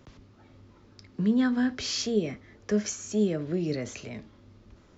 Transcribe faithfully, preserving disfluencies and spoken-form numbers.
у меня вообще то все выросли